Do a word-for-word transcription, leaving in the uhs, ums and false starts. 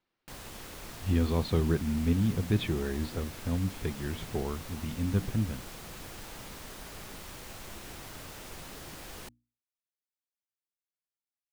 He has also written many obituaries of film figures for "The Independent".